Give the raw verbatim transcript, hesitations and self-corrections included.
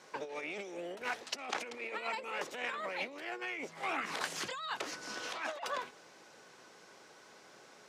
Boy, you do not talk to me about hey, my family. You hear me? Stop!